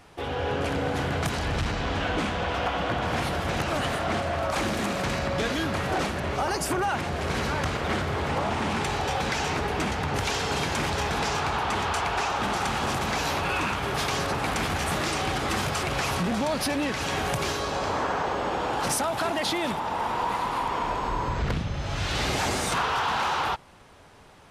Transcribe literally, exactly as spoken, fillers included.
Alex, fırla! Bu gol senin. Sağ ol kardeşim.